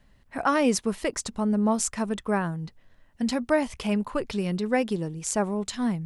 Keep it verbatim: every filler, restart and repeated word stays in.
Her eyes were fixed upon the moss-covered ground, and her breath came quickly and irregularly several times.